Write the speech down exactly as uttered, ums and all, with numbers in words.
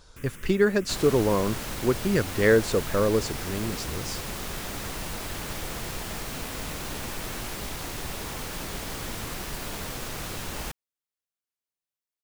If Peter had stood alone, would he have dared so perilous a dream as this?